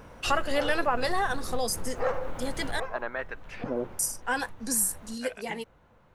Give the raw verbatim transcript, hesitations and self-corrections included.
حركه غير اللي انا بعملها، انا خلاص دي, دي هتبقى انا ماتت. انا بز يعني